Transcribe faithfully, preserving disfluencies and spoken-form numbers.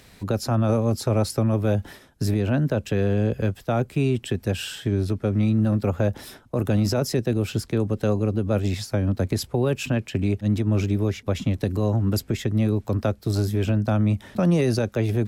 Bogacano coraz to nowe zwierzęta, czy ptaki, czy też zupełnie inną trochę organizację tego wszystkiego, bo te ogrody bardziej się stają takie społeczne, czyli będzie możliwość właśnie tego bezpośredniego kontaktu ze zwierzętami. To nie jest jakaś